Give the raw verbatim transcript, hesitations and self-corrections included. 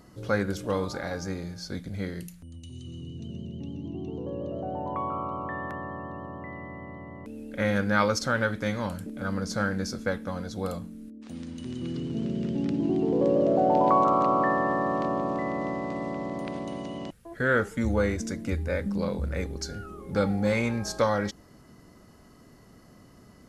play this Rose as is so you can hear it. And now let's turn everything on. And I'm gonna turn this effect on as well. Here are a few ways to get that glow in Ableton. The main start is